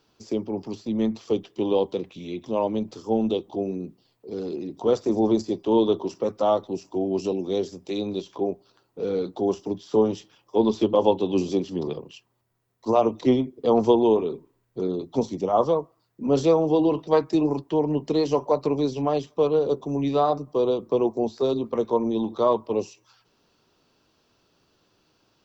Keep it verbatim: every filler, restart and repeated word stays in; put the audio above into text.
sempre um procedimento feito pela autarquia e que normalmente ronda com, uh, com esta envolvência toda, com os espetáculos, com os aluguéis de tendas, com, uh, com as produções, ronda sempre à volta dos duzentos mil euros. Claro que é um valor uh, considerável, mas é um valor que vai ter um retorno três ou quatro vezes mais para a comunidade, para, para o concelho, para a economia local, para os